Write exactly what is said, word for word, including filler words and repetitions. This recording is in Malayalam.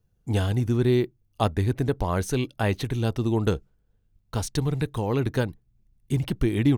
ഞാൻ ഇതുവരെ അദ്ദേഹത്തിന്റെ പാഴ്സൽ അയച്ചിട്ടില്ലാത്തതുകൊണ്ട് കസ്റ്റമറിന്റെ കോൾ എടുക്കാൻ എനിക്ക് പേടിണ്ട്.